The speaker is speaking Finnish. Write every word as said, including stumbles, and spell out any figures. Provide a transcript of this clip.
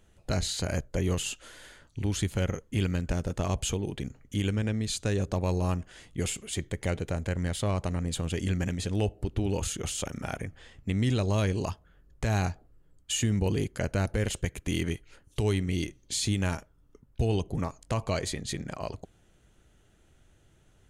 tässä, että jos Lucifer ilmentää tätä absoluutin ilmenemistä ja tavallaan, jos sitten käytetään termiä saatana, niin se on se ilmenemisen lopputulos jossain määrin, niin millä lailla tämä symboliikka ja tämä perspektiivi toimii sinä polkuna takaisin sinne alkuun?